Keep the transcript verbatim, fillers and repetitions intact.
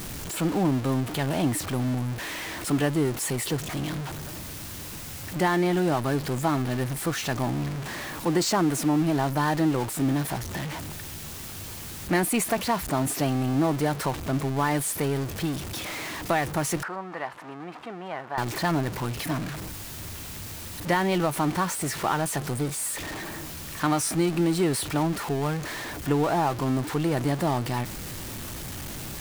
från ormbunkar och ängsblommor som bredde ut sig i sluttningen. Daniel och jag var ute och vandrade för första gången och det kändes som om hela världen låg för mina fötter. Med en sista kraftansträngning nådde jag toppen på Wildsdale Peak, bara ett par sekunder efter min mycket mer vältränade pojkvän. Daniel var fantastisk på alla sätt och vis. Han var snygg med ljusblont hår, blå ögon och på lediga dagar